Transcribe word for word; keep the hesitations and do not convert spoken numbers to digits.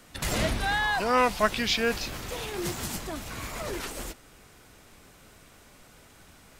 Yeah, fuck your shit.